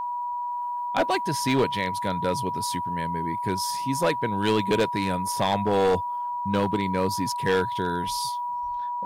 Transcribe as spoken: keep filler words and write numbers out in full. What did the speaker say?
I'd like to see what James Gunn does with the Superman movie, because he's like been really good at the ensemble. Nobody knows these characters.